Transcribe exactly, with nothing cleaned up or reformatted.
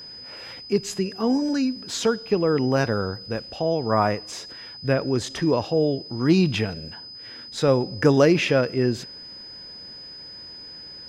It's the only circular letter that Paul writes that was to a whole region. So Galatia is